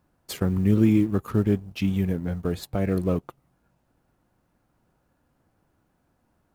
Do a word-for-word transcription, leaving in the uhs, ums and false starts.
It's from newly recruited G-Unit member Spider Loc.